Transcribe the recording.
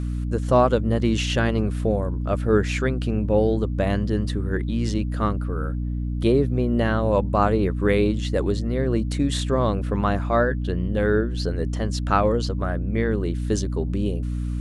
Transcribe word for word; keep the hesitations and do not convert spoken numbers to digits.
The thought of Nettie's shining form, of her shrinking bold abandon to her easy conqueror, gave me now a body of rage that was nearly too strong for my heart and nerves and the tense powers of my merely physical being.